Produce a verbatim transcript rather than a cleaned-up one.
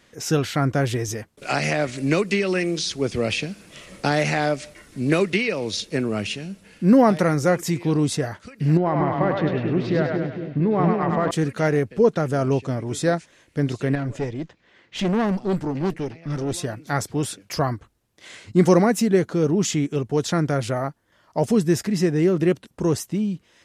să-l șantajeze. I have no dealings with Russia. I have no deals in Russia. Nu am tranzacții cu Rusia, nu am afaceri în Rusia, nu am afaceri care pot avea loc în Rusia, pentru că ne-am ferit, și nu am împrumuturi în Rusia, a spus Trump. Informațiile că rușii îl pot șantaja au fost descrise de el drept prostii